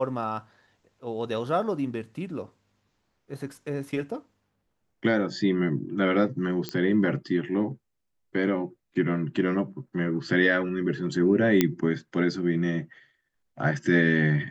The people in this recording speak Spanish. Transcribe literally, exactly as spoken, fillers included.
forma o de ahorrarlo, de invertirlo. ¿Es, ex- es cierto? Claro, sí, me- la verdad me gustaría invertirlo, pero quiero, quiero no, me gustaría una inversión segura y pues por eso vine a este,